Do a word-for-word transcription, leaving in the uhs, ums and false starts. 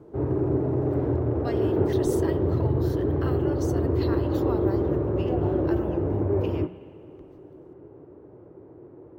Mae ei crysau coch yn aros ar y cae chwarae rygbi ar ôl bob gêm.